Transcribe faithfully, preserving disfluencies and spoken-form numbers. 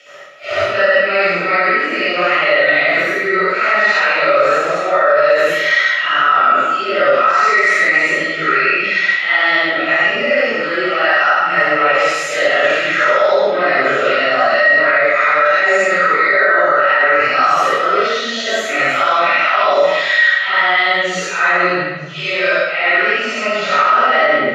But my, my reasoning behind it, and I was, we were kind of chatting about this before, was, um, you know, after experiencing injury, and I think that I really let up my life spin out of control when I was living in London, where I prioritized my career over everything else, like relationships, myself, my health, and I would give everything to my job, and